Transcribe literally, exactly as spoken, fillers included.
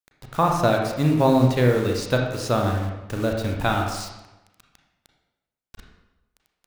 Cossacks involuntarily stepped aside to let him pass.